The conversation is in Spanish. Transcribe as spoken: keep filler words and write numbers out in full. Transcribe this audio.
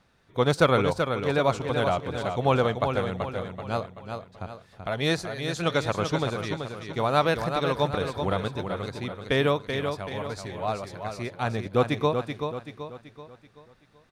Con este reloj, este reloj ¿qué le va a suponer a Apple? O sea, ¿cómo le va a impactar en el mercado? Nada, nada. O sea, para mí es, a mí es en lo que se resume, es decir, que van a haber gente que lo compre, seguramente, claro que sí, pero que es algo residual, va a ser casi anecdótico.